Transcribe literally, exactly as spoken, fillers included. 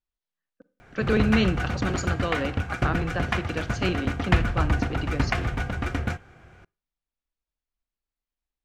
Rydw i'n mynd achos mae'n noson Nadolig ac am mynd dathlu gyda'r teulu cyn i'r plant wedi gysgu.